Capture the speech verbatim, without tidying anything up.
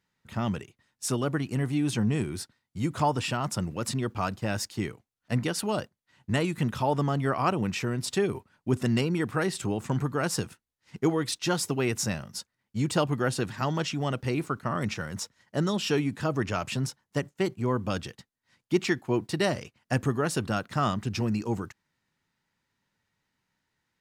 Comedy, celebrity interviews, or news, you call the shots on what's in your podcast queue. And guess what? Now you can call them on your auto insurance too with the Name Your Price tool from Progressive. It works just the way it sounds. You tell Progressive how much you want to pay for car insurance, and they'll show you coverage options that fit your budget. Get your quote today at progressive dot com to join the over